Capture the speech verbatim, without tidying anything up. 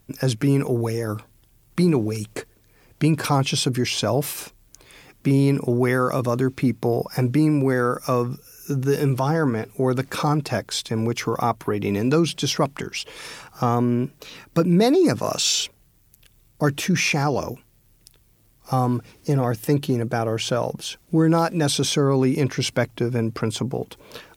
as being aware, being awake, being conscious of yourself, being aware of other people, and being aware of the environment or the context in which we're operating in, those disruptors. Um, but many of us are too shallow um, in our thinking about ourselves. We're not necessarily introspective and principled.